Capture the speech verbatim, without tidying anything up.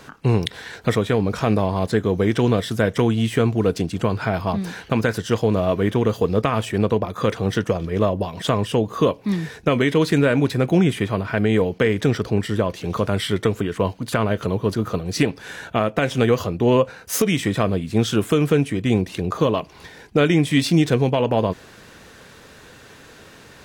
嗯，那首先我们看到哈，这个维州呢是在周一宣布了紧急状态哈。嗯、那么在此之后呢，维州的混合大学呢都把课程是转为了网上授课。嗯，那维州现在目前的公立学校呢还没有被正式通知要停课，但是政府也说将来可能会有这个可能性啊、呃。但是呢，有很多私立学校呢已经是纷纷决定停课了。那另据悉尼晨风报的报道。